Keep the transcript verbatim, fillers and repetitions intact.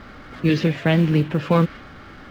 User-friendly performance.